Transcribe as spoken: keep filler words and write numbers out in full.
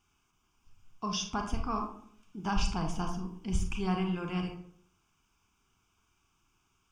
Ospatzeko, dasta ezazu ezkiaren lorearekin.